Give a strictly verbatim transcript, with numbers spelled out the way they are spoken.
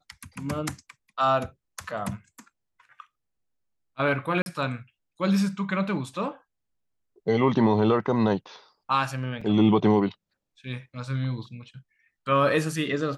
Arca. A ver, ¿cuál están? ¿Cuál dices tú que no te gustó? El último, el Arkham Knight. Ah, sí, me encanta. El del Batimóvil. Sí, no sé, a mí me gustó mucho. Pero eso sí, es de los